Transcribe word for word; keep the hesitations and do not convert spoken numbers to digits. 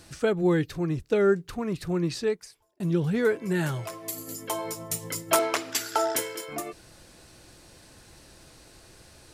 February twenty-third, twenty twenty-six, and you'll hear it now.